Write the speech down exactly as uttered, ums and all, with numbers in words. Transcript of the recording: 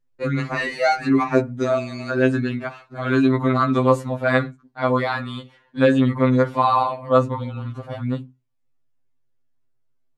لأن حقيقي يعني الواحد آه، لازم ينجح أو لازم يكون عنده بصمة، فاهم؟ أو يعني لازم يكون يرفع راسه من، أنت فاهمني؟